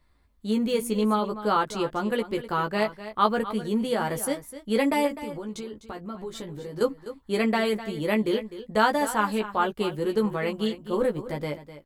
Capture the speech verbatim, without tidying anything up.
இந்திய சினிமாவுக்கு ஆற்றிய பங்களிப்பிற்காக அவருக்கு இந்திய அரசு இரண்டாயிரத்தி ஒன்றில் பத்ம பூஷன் விருதும், இரண்டாயிரத்தி இரண்டில் தாதாசாகேப் பால்கே விருதும் வழங்கி கௌரவித்தது.